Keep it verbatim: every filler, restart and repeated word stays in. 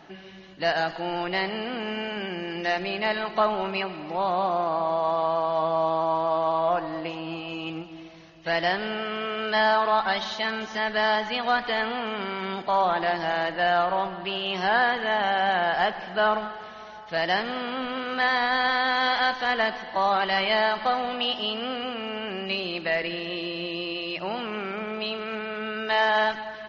لأكونن من القوم الضالين فلما رأى الشمس بازغة قال هذا ربي هذا أكبر فلما أفلت قال يا قوم إني بريء مما